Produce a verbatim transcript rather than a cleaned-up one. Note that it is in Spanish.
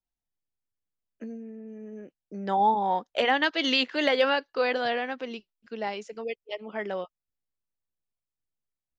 Mm, no, era una película, yo me acuerdo, era una película y se convertía en mujer lobo.